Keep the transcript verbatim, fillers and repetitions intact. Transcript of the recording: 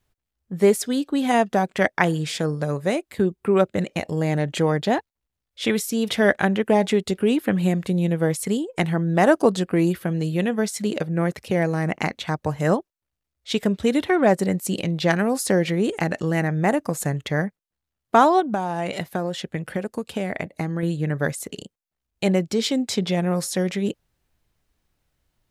This week, we have Doctor Aisha Lovick, who grew up in Atlanta, Georgia. She received her undergraduate degree from Hampton University and her medical degree from the University of North Carolina at Chapel Hill. She completed her residency in general surgery at Atlanta Medical Center, followed by a fellowship in critical care at Emory University. In addition to general surgery,